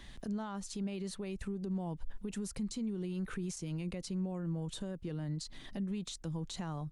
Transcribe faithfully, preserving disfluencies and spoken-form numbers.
At last he made his way through the mob, which was continually increasing and getting more and more turbulent, and reached the hotel.